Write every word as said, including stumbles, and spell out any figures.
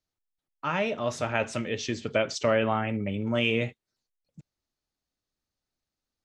I also had some issues with that storyline, mainly